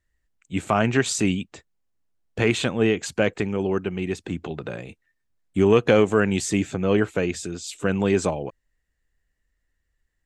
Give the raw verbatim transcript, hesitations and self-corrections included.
You find your seat, patiently expecting the Lord to meet his people today. You look over and you see familiar faces, friendly as always.